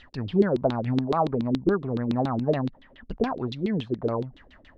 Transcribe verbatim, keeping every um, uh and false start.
to hear about him robbing and burglaring around them, but that was years ago.